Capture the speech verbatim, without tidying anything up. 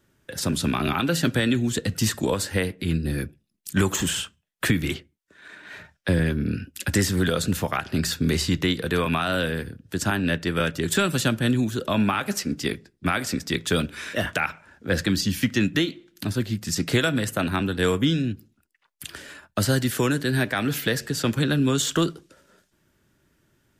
som så mange andre champagnehuse, at de skulle også have en øh, luksus cuvée. Øhm, og det er selvfølgelig også en forretningsmæssig idé, og det var meget øh, betegnende, at det var direktøren for champagnehuset og marketingdirekt, marketingdirektøren, ja. der, hvad skal man sige, fik den idé, og så gik de til kældermesteren, ham der laver vinen, og så havde de fundet den her gamle flaske, som på en eller anden måde stod